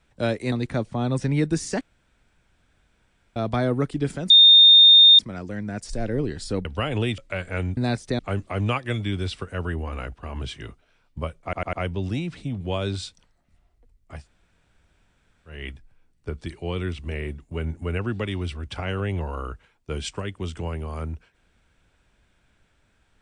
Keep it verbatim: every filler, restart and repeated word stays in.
uh, in the Cup Finals, and he had the second uh, by a rookie defenseman. I learned that stat earlier. So Brian Leetch, and, and that's down. I'm, I'm not going to do this for everyone, I promise you, but I, I believe he was I trade that the Oilers made when, when everybody was retiring or the strike was going on.